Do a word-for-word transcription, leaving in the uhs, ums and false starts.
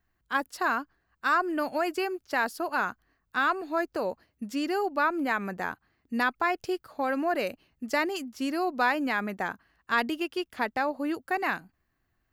ᱟᱪᱪᱷᱟ, ᱟᱢ ᱱᱚᱜᱼᱚᱭ ᱡᱮᱢ ᱪᱟᱥᱚᱜᱼᱟ, ᱟᱢ ᱦᱚᱭᱛᱚ ᱡᱤᱨᱟᱹᱣ ᱵᱟᱢ ᱧᱟᱢᱫᱟ, ᱱᱟᱯᱟᱭ ᱴᱷᱤᱠ ᱦᱚᱲᱢᱚ ᱨᱮ ᱡᱟᱹᱱᱤᱡ ᱡᱤᱨᱟᱹᱣ ᱵᱟᱭ ᱧᱟᱢ ᱮᱫᱟ, ᱟᱹᱰᱤ ᱜᱮᱠᱤ ᱠᱷᱟᱴᱟᱣ ᱦᱩᱭᱩᱜ ᱠᱟᱱᱟ ?